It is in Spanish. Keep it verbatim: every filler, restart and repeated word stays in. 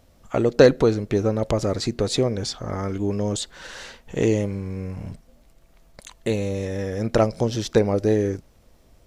al hotel, pues empiezan a pasar situaciones. Algunos eh, eh, entran con sus temas de